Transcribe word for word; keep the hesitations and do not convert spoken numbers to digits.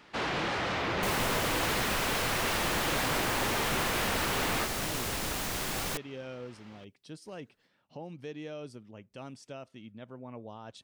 Videos and like just like home videos of like dumb stuff that you'd never want to watch.